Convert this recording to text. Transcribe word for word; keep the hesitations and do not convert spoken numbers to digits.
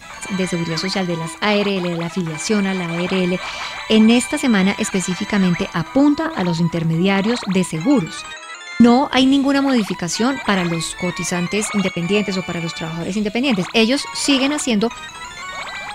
de Seguridad Social, de las A R L, de la afiliación a la A R L, en esta semana específicamente apunta a los intermediarios de seguros. No hay ninguna modificación para los cotizantes independientes o para los trabajadores independientes. Ellos siguen haciendo